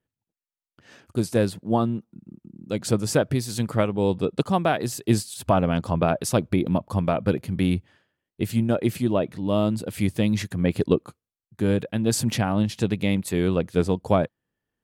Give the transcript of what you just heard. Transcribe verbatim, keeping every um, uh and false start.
Because there's one, like, so the set piece is incredible. The the combat is is Spider-Man combat. It's like beat 'em up combat, but it can be, if you know, if you like learn a few things, you can make it look good. And there's some challenge to the game too. Like there's a quite